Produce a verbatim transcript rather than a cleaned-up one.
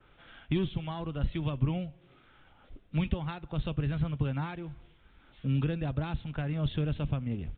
Wilson Mauro da Silva Brum, muito honrado com a sua presença no plenário. Um grande abraço, um carinho ao senhor e à sua família.